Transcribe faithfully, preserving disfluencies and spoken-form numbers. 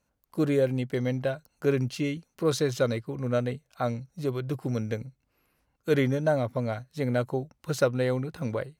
कुरियारनि पेमेन्टआ गोरोन्थियै process जानायखौ नुनानै आं जोबोद दुखु मोनदों। ओरैनो नाङा-फाङा जेंनाखौ फोसाबनायावनो थांबाय।